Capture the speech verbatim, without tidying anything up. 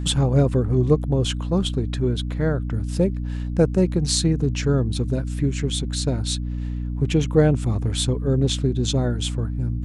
Those, however, who look most closely to his character think that they can see the germs of that future success which his grandfather so earnestly desires for him.